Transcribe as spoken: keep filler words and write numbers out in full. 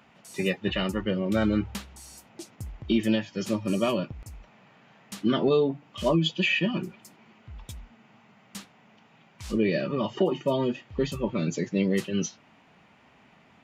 to get the Chandra Bill on them, and even if there's nothing about it. And that will close the show. What do we have? We've got forty-five, Christopher Fan, sixteen regions.